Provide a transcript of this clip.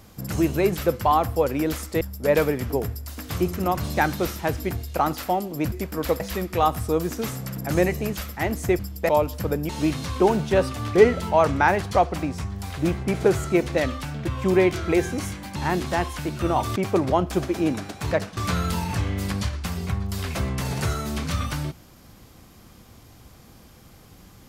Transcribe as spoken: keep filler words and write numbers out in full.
We raised the bar for real estate wherever we go. Equinox campus has been transformed with the protocol-class services, amenities and safety calls for the new. We don't just build or manage properties, we peoplescape them to curate places, and that's Equinox. People want to be in that.